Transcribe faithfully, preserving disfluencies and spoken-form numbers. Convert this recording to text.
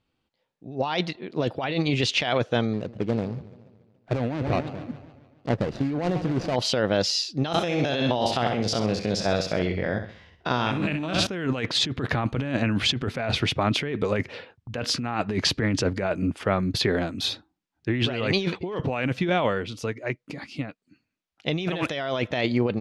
Why, did, like, why didn't you just chat with them at the beginning? I don't want to talk to them. Okay, so you want it to be self-service. Nothing that involves talking to someone is going to satisfy you here. Um, Unless they're like super competent and super fast response rate, but like that's not the experience I've gotten from C R Ms. They're usually right, like, even, we'll reply in a few hours. It's like, I, I can't. And even if they are like that, you wouldn't